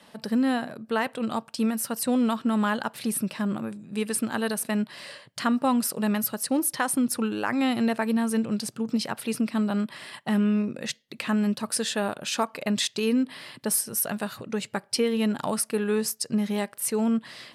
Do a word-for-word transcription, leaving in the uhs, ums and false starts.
drinne bleibt und ob die Menstruation noch normal abfließen kann. Aber wir wissen alle, dass wenn Tampons oder Menstruationstassen zu lange in der Vagina sind und das Blut nicht abfließen kann, dann ähm, kann ein toxischer Schock entstehen. Das ist einfach durch Bakterien ausgelöst, eine Reaktion,